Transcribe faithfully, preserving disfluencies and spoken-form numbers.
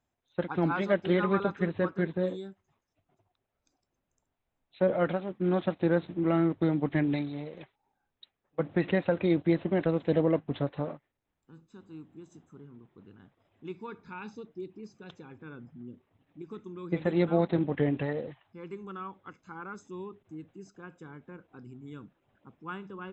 Sir company का trade भी तो फिर से फिर से सर अठारह सौ नौ सर तेरह सौ वाला कोई इम्पोर्टेंट नहीं है, बट पिछले साल के यूपीएससी में अठारह सौ तेरह वाला पूछा था। अच्छा तो यूपीएससी थोड़े हम लोग को देना है। लिखो अठारह सौ तैंतीस का चार्टर अधिनियम, लिखो तुम लोग सर, ये बहुत इम्पोर्टेंट है। हेडिंग बनाओ अठारह सौ तैंतीस का चार्टर अधिनियम। अब पॉइंट वाइज